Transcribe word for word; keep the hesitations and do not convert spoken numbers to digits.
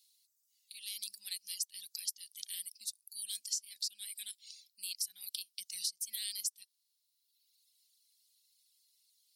Kyllä, ja niin kuin monet näistä ehdokkaista, joiden äänet nyt kuullaan tässä jakson aikana, niin sanookin, että jos et sinä äänestä